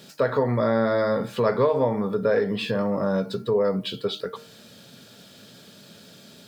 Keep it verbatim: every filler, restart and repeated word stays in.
Taką flagową, wydaje mi się, tytułem, czy też taką